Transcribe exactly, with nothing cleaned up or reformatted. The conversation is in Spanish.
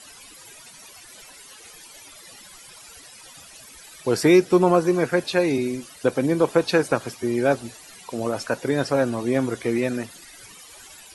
Pues sí, tú nomás dime fecha y dependiendo fecha es la festividad, como las Catrinas ahora en noviembre que viene.